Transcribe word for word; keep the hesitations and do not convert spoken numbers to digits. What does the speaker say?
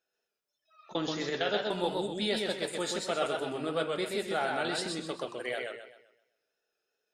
Considerado como guppy hasta que fue separado como nueva especie tras análisis mitocondrial.